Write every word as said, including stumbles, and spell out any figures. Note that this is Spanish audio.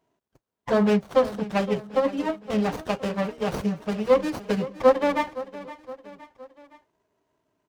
Comenzó su trayectoria en las categorías inferiores del Córdoba.